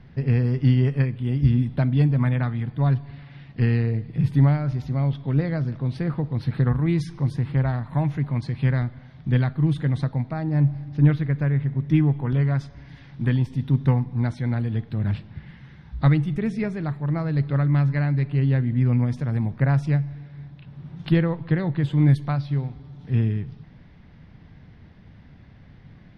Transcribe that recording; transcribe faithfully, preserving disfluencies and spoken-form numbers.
eh, y, eh, y también de manera virtual. Eh, estimadas y estimados colegas del Consejo, consejero Ruiz, consejera Humphrey, consejera de la Cruz que nos acompañan, señor secretario ejecutivo, colegas del Instituto Nacional Electoral. A veintitrés días de la jornada electoral más grande que haya vivido nuestra democracia, quiero, creo que es un espacio eh,